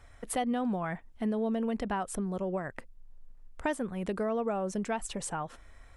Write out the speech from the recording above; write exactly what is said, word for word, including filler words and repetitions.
but said no more, and the woman went about some little work. Presently the girl arose and dressed herself.